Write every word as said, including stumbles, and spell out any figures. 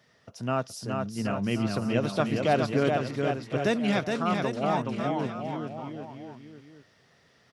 It's nuts, nuts. You know, maybe some of the other stuff he's got is good, but then you have then you have the long.